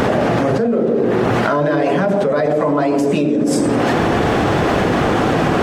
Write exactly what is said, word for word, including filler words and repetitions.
and I have to write from my experience.